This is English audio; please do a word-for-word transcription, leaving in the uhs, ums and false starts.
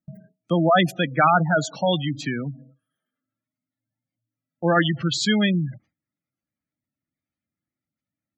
the life that God has called you to? Or are you pursuing